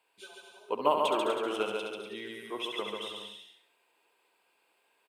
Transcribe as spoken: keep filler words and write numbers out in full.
but not to represent new frustrums.